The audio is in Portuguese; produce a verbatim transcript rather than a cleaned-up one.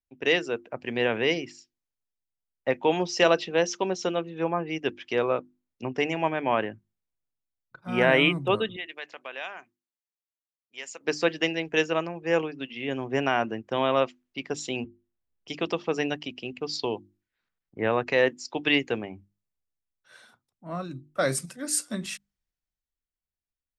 empresa a primeira vez, é como se ela tivesse começando a viver uma vida, porque ela não tem nenhuma memória. E aí todo Caramba. dia ele vai trabalhar, e essa pessoa de dentro da empresa ela não vê a luz do dia, não vê nada. Então ela fica assim, o que que eu tô fazendo aqui? Quem que eu sou? E ela quer descobrir também. Olha, parece interessante.